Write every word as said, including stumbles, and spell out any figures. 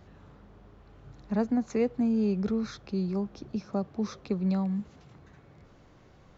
разноцветные игрушки елки и хлопушки в нем